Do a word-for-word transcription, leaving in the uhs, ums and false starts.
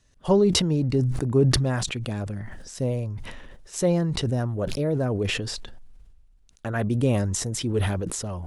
Wholly to me did the good master gather, saying, Say unto them whate'er thou wishest. And I began, since he would have it so.